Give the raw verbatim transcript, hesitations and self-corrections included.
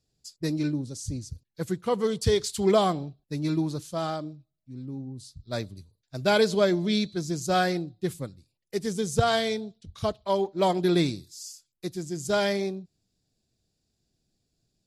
then you lose a season. If recovery takes too long, then you lose a farm, you lose livelihood. And that is why REAP is designed differently. It is designed to cut out long delays. It is designed